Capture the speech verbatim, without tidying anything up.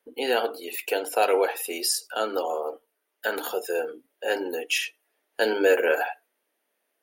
i aɣ-d-yefkan tarwiḥt-is ad nɣer, ad nexdem, ad nečč, ad nmerreḥ.